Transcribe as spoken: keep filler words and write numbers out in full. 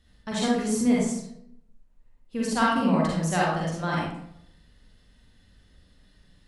I shall be dismissed. He was talking more to himself than to Mike.